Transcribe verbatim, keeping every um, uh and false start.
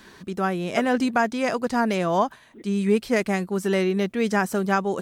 ပြီးသွားရင် N L D ပါတီရဲ့ဥက္ကဋ္ဌနဲ့ရောဒီရွေးချယ်ခံကိုယ်စားလှယ်တွေနဲ့တွေ့ကြဆုံကြဖို့